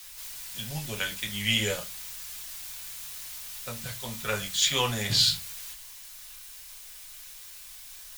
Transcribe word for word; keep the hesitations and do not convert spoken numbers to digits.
el mundo en el que vivía, tantas contradicciones,